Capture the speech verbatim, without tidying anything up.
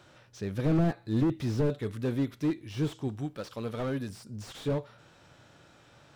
C'est vraiment l'épisode que vous devez écouter jusqu'au bout parce qu'on a vraiment eu des dis- discussions